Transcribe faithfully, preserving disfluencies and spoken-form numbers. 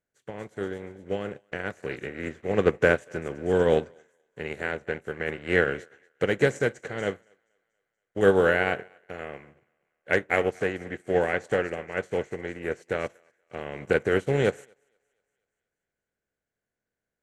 sponsoring one athlete. And he's one of the best in the world, and he has been for many years. But I guess that's kind of where we're at. Um, I, I will say even before I started on my social media stuff, um, that there's only a